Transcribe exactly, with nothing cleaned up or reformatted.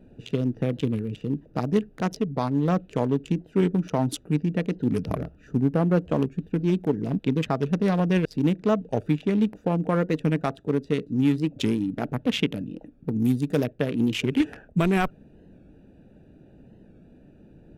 Third generation তাদের কাছে বাংলা চলচ্চিত্র এবং সংস্কৃতিটাকে তুলে ধরা। শুরুটা আমরা চলচ্চিত্র দিয়েই করলাম, কিন্তু সাথে সাথে আমাদের সিনে ক্লাব অফিসিয়ালি ফর্ম করার পেছনে কাজ করেছে মিউজিক যেই ব্যাপারটা সেটা নিয়ে, মিউজিক্যাল একটা ইনিশিয়েটিভ। মানে